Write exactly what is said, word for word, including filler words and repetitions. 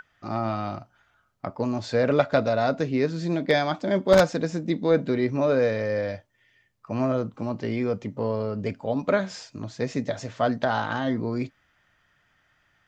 a, a conocer las cataratas y eso, sino que además también puedes hacer ese tipo de turismo de, ¿cómo, cómo te digo? Tipo de compras. No sé si te hace falta algo, ¿viste?